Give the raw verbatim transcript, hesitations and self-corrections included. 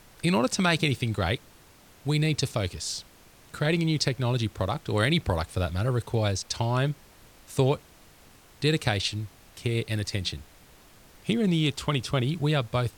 In order to make anything great, we need to focus. Creating a new technology product, or any product for that matter, requires time, thought, dedication, care, and attention. Here in the year twenty twenty, we are both